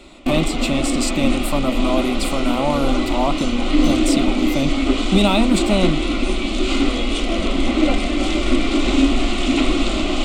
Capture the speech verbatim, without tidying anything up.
Fancy chance to stand in front of an audience for an hour and talk and then see what we think. I mean, I understand